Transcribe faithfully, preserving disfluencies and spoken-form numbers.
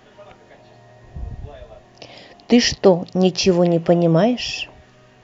ты что ничего не понимаешь